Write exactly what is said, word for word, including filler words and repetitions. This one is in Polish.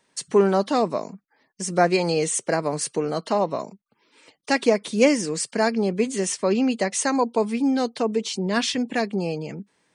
wspólnotowo. Zbawienie jest sprawą wspólnotową. Tak jak Jezus pragnie być ze swoimi, tak samo powinno to być naszym pragnieniem.